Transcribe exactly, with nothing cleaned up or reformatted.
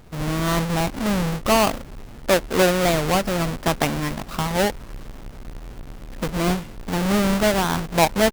และหนึ่งก็ตกลงแล้วว่าจะจะแต่งงานกับเขาถูกไหมแล้วหนึ่งก็จะบอกเลิก